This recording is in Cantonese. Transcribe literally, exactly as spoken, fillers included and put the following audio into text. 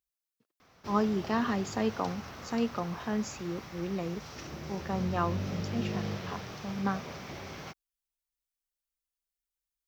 我而家喺西貢西貢鄉事會里，附近有停車場泊車嗎